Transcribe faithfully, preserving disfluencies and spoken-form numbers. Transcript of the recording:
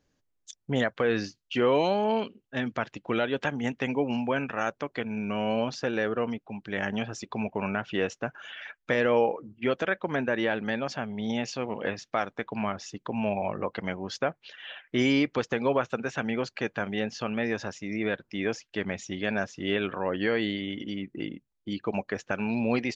Mira, pues yo en particular, yo también tengo un buen rato que no celebro mi cumpleaños así como con una fiesta, pero yo te recomendaría, al menos a mí eso es parte como así como lo que me gusta. Y pues tengo bastantes amigos que también son medios así divertidos y que me siguen así el rollo y, y, y, y como que están muy